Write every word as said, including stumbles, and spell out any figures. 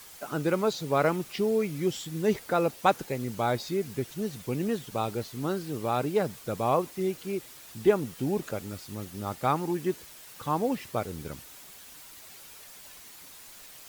أندرمس ورم چھُ یُس نٔہۍ کلہٕ پتہٕ کنہِ باسہِ دٔچھنِس بۄنمِس باگس منٛز واریاہ دباو تہِ ہیٚکہِ ڈٮ۪م دوٗر کرنس منٛز ناکام روٗزِتھ خاموش پرندرم